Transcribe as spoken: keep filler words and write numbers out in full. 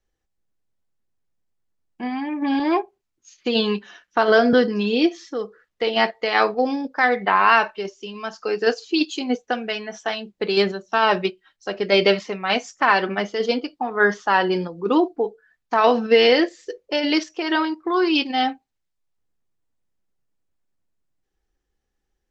Uhum. Sim, falando nisso, tem até algum cardápio, assim, umas coisas fitness também nessa empresa, sabe? Só que daí deve ser mais caro, mas se a gente conversar ali no grupo, talvez eles queiram incluir, né?